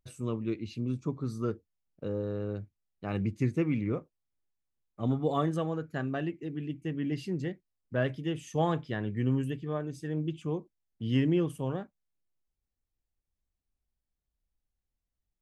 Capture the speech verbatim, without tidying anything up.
sunabiliyor. İşimizi çok hızlı e, yani bitirtebiliyor. Ama bu aynı zamanda tembellikle birlikte birleşince belki de şu anki yani günümüzdeki mühendislerin birçoğu yirmi yıl sonra